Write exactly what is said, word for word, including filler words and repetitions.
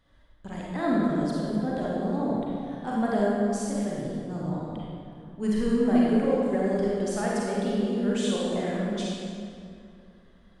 But I am the husband of Madame Lalande, of Madame Stéphanie Lalande, with whom my good old relative decides making me her sole heir in chief.